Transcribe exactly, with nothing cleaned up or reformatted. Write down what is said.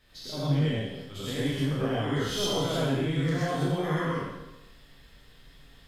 Amen. Stay tuned for that. We are so excited to be here.